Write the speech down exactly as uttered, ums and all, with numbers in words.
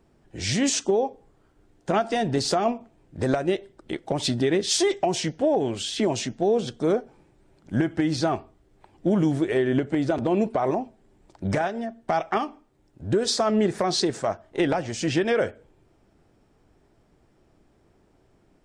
jusqu'au trente et un décembre de l'année considérée, si on suppose, si on suppose que le paysan, ou le, le paysan dont nous parlons, gagne par an deux cent mille francs C F A. Et là, je suis généreux.